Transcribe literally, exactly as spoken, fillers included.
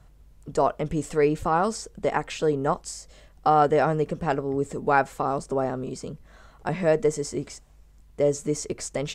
.m p three files. They're actually not. Uh, they're only compatible with W A V files the way I'm using. I heard there's this ex there's this extension